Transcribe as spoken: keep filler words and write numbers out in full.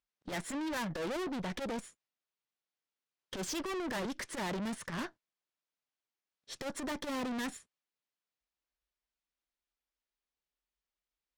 休みは土曜日だけです。消しゴムがいくつありますか？一つだけあります。